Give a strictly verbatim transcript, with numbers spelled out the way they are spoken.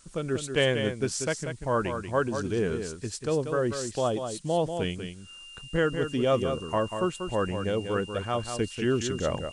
understand that this second parting, hard as it is, is still a very slight, small thing compared with the other, our first parting over at the house six years ago.